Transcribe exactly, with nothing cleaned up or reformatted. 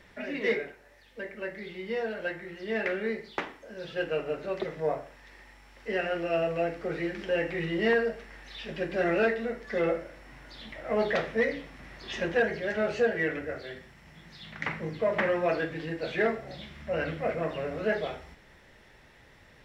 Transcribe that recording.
Si, la, la cuisinière, la cuisinière, lui, c'était autrefois. Et la, la, la, la cuisinière, c'était une règle que au café, c'est elle qui venait servir le café. Pourquoi pour avoir des visitations, on ne faisait pas.